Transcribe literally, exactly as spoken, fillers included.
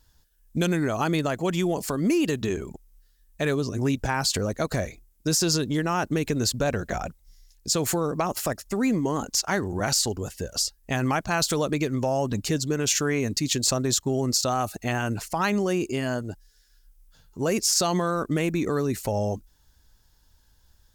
No, no, no, no. I mean, like, what do you want for me to do? And it was like lead pastor, like, okay, this isn't, you're not making this better, God. So for about like three months, I wrestled with this. And my pastor let me get involved in kids ministry and teaching Sunday school and stuff. And finally in late summer, maybe early fall,